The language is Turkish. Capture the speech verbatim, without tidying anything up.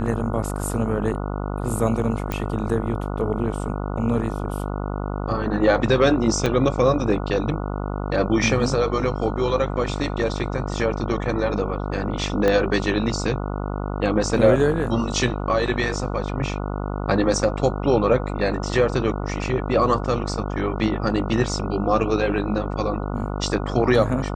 lerin baskısını böyle hızlandırılmış bir şekilde YouTube'da buluyorsun. Onları izliyorsun. Aynen ya, bir de ben Instagram'da falan da denk geldim. Ya bu Hı işe hı. mesela böyle hobi olarak başlayıp gerçekten ticarete dökenler de var. Yani işinde eğer beceriliyse. Ya mesela Öyle öyle. bunun için ayrı bir hesap açmış. Hani mesela toplu olarak yani ticarete dökmüş işi. Bir anahtarlık satıyor. Bir hani bilirsin bu Marvel evreninden falan Hı. işte Thor'u Aha. yapmış.